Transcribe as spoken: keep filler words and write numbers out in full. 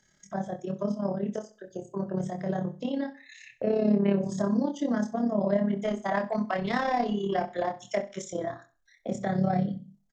pasatiempos favoritos porque es como que me saca la rutina. Eh, me gusta mucho y más cuando obviamente estar acompañada y la plática que se da estando ahí.